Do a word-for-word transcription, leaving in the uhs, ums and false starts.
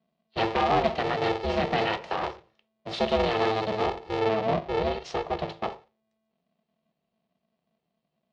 La parole est à Madame Isabelle Attard. pour soutenir l'amendement numéro mille cinquante-trois.